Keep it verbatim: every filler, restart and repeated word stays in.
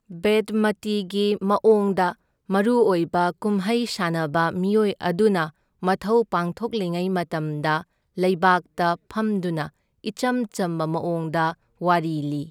ꯕꯦꯗꯃꯇꯤꯒꯤ ꯃꯑꯣꯡꯗ ꯃꯔꯨ ꯑꯣꯏꯕ ꯀꯨꯝꯍꯩ ꯁꯥꯟꯅꯕ ꯃꯤꯑꯣꯏ ꯑꯗꯨꯅ ꯃꯊꯧ ꯄꯥꯡꯊꯣꯛꯂꯤꯉꯩ ꯃꯇꯝꯗ ꯂꯩꯕꯥꯛꯇ ꯐꯝꯗꯨꯅ ꯏꯆꯝ ꯆꯝꯕ ꯃꯑꯣꯡꯗ ꯋꯥꯔꯤ ꯂꯤ꯫